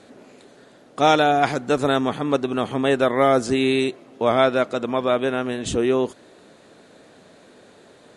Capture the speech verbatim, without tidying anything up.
قال حدثنا محمد بن حميد الرازي وهذا قد مضى بنا من شيوخ